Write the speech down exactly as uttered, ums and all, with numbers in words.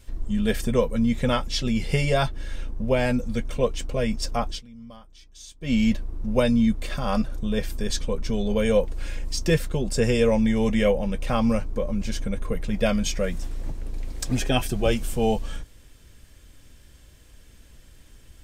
you lift it up, and you can actually hear when the clutch plates actually match speed when you can lift this clutch all the way up. It's difficult to hear on the audio on the camera, but I'm just going to quickly demonstrate. I'm just going to have to wait for